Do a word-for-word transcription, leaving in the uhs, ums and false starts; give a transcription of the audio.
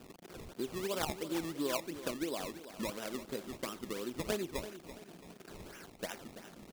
This is what happens when you grow up in somebody life never having to take responsibility for anything. That's,